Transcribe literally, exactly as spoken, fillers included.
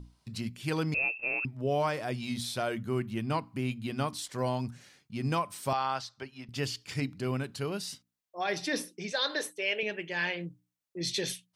You're killing me. Why are you so good? You're not big, you're not strong, you're not fast, but you just keep doing it to us. Oh, he's just his understanding of the game is just